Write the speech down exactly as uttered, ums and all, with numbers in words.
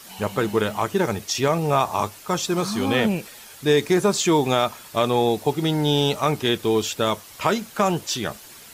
やっぱりこれ明らかに治安が悪化してますよね。はい、で警察庁があの国民にアンケートをした体感治安、